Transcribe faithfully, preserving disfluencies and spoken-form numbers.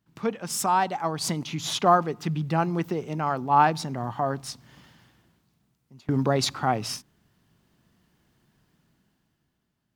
put aside our sin, to starve it, to be done with it in our lives and our hearts, and to embrace Christ.